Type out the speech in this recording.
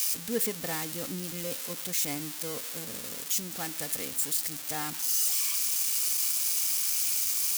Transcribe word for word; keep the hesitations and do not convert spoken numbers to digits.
due febbraio milleottocentocinquantatré fu scritta